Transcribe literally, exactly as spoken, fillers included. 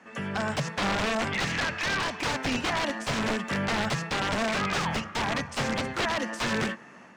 Uh, uh, yes, I do. I got the attitude. Uh, uh, the attitude of gratitude.